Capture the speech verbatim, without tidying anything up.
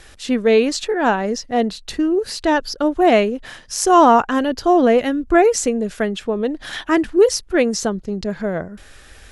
She raised her eyes, and two steps away saw Anatole embracing the Frenchwoman and whispering something to her.